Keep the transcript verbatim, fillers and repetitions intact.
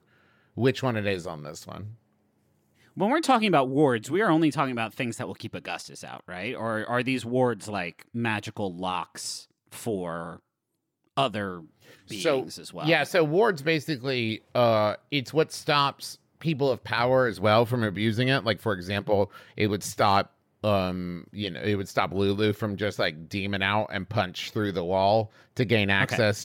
which one it is on this one. When we're talking about wards, we are only talking about things that will keep Augustus out, right? Or are these wards like magical locks for other beings so, as well? Yeah, so wards basically, uh, it's what stops people of power as well from abusing it. Like, for example, it would stop, um, you know, it would stop Lulu from just like demon out and punch through the wall to gain access